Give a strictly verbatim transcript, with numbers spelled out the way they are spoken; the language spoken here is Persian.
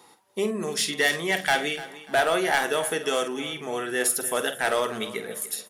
این نوشیدنی قوی برای اهداف دارویی مورد استفاده قرار می‌گرفت.